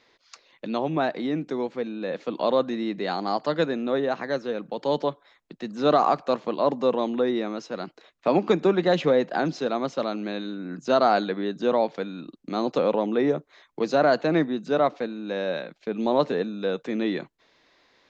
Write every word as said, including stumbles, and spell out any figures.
ان هم ينتجوا في ال... في الاراضي دي دي يعني اعتقد ان هي حاجه زي البطاطا بتتزرع اكتر في الارض الرمليه مثلا. فممكن تقول لي كده شويه امثله مثلا من الزرع اللي بيتزرعوا في المناطق الرمليه، وزرع تاني بيتزرع في ال... في المناطق الطينيه.